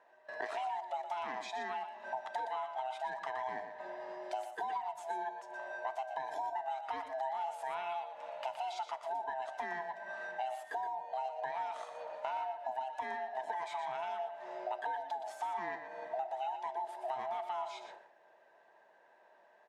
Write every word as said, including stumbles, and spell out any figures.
בבריאות הגוף והנפש.